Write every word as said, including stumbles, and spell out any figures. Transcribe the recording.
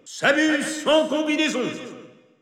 Samus en combinaison.